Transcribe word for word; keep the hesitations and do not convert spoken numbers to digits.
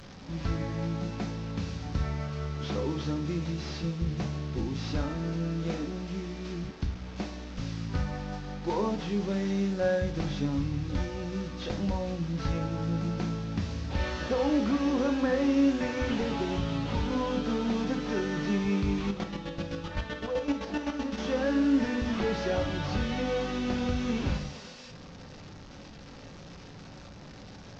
受伤的心不想言语，过去未来都像一场梦境，痛苦和美丽留给孤独的自己，为此旋律又响起。